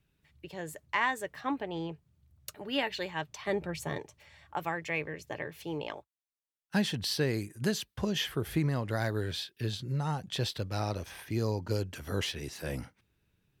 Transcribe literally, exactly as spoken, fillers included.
Because as a company, we actually have ten percent of our drivers that are female. I should say this push for female drivers is not just about a feel-good diversity thing.